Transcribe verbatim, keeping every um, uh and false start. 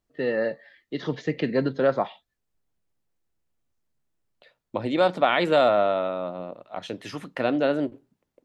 آه، يدخل في سكه جد بطريقه صح. ما هي دي بقى بتبقى عايزه، عشان تشوف الكلام ده لازم